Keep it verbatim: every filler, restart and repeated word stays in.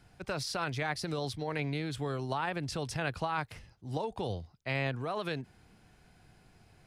With us on Jacksonville's Morning News, we're live until ten o'clock. Local and relevant